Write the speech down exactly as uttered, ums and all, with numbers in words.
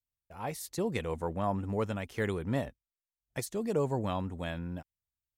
I still get overwhelmed more than I care to admit. I still get overwhelmed when